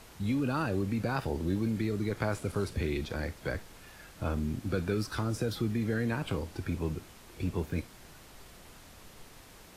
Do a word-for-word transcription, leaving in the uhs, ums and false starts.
you and I would be baffled. We wouldn't be able to get past the first page, I expect. Um, but those concepts would be very natural to people, people think.